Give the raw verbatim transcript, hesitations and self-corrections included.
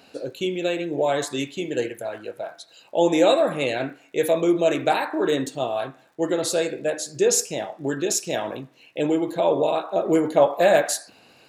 accumulating, y is the accumulated value of x. On the other hand, if I move money backward in time, we're going to say that that's discount. We're discounting, and we would call y, uh, we would call x